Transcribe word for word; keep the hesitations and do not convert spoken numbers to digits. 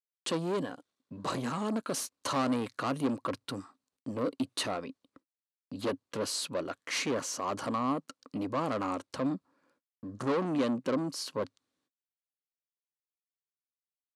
चयेन भयानकस्थाने कार्यं कर्तुं न इच्छामि, यत्र स्वलक्ष्यसाधनात् निवारणार्थं ड्रोन् यन्त्रं स्व